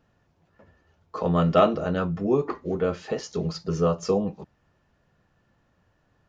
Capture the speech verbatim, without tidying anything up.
Kommandant einer Burg oder Festungsbesatzung